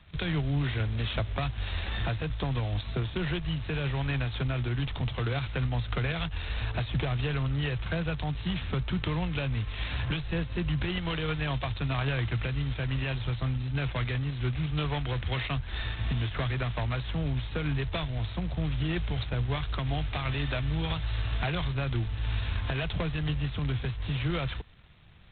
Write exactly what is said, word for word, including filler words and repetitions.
Fauteuil rouge n'échappe pas à cette tendance. Ce jeudi, c'est la journée nationale de lutte contre le harcèlement scolaire. À Supervielle, on y est très attentif tout au long de l'année. Le C S C du Pays Moléonais, en partenariat avec le planning familial soixante-dix-neuf, organise le douze novembre prochain une soirée d'information où seuls les parents sont conviés pour savoir comment parler d'amour à leurs ados. À la troisième édition de Festigeux à